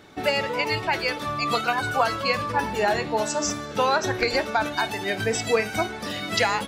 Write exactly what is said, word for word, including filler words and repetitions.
En el taller encontramos cualquier cantidad de cosas, todas aquellas van a tener descuento. Ya